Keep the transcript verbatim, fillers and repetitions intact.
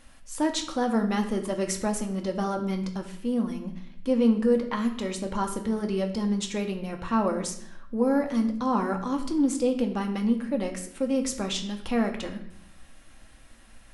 Such clever methods of expressing the development of feeling, giving good actors the possibility of demonstrating their powers, were and are often mistaken by many critics for the expression of character.